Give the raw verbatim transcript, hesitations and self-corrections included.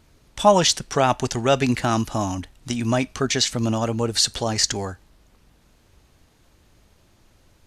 Polish the prop with a rubbing compound that you might purchase from an automotive supply store.